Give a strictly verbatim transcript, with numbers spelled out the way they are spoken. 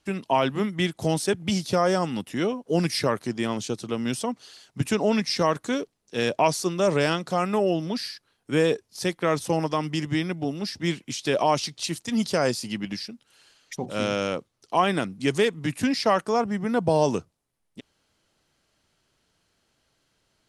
bütün albüm bir konsept, bir hikaye anlatıyor. on üç şarkıydı yanlış hatırlamıyorsam. Bütün on üç şarkı e, aslında reenkarne olmuş ve tekrar sonradan birbirini bulmuş bir işte aşık çiftin hikayesi gibi düşün. Çok iyi. Ee, aynen ya, ve bütün şarkılar birbirine bağlı.